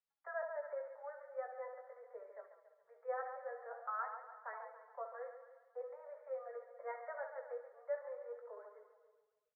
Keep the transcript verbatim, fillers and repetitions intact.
പത്ത് വർഷത്തെ സ്കൂൾ വിദ്യാഭ്യാസത്തിന് ശേഷം വിദ്യാർത്ഥികൾക്ക് ആർട്സ്, സയൻസ്, കൊമേഴ്സ് എന്നീ വിഷയങ്ങളിൽ രണ്ട് വർഷത്തെ ഇന്റർമീഡിയറ്റ് കോഴ്സിൽ